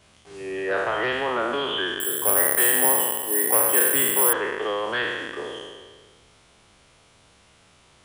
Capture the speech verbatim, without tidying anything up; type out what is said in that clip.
eh, apaguemos las luces, desconectemos eh, cualquier tipo de electrodomésticos.